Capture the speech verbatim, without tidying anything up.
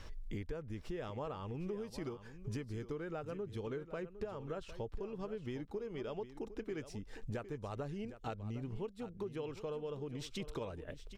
এটা দেখে আমার আনন্দ হয়েছিল যে ভেতরে লাগানো জলের পাইপটা আমরা সফলভাবে বের করে মেরামত করতে পেরেছি, যাতে বাধাহীন আর নির্ভরযোগ্য জল সরবরাহ নিশ্চিত করা যায়।